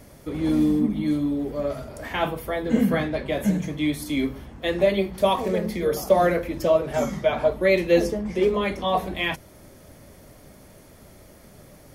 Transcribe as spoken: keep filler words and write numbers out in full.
You you uh, have a friend of a friend that gets introduced to you, and then you talk them into your startup. You tell them how, about how great it is. They might often ask